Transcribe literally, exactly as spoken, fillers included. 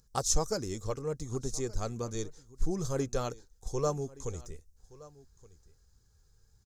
আজ সকালে ঘটনাটি ঘটেছে ধানবাদের ফুলহাঁড়িটাঁড় খোলামুখ খনিতে।